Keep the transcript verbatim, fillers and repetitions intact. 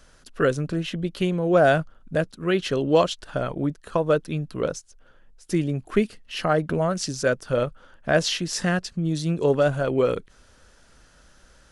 Presently she became aware that Rachel watched her with covert interest, stealing quick, shy glances at her as she sat musing over her work.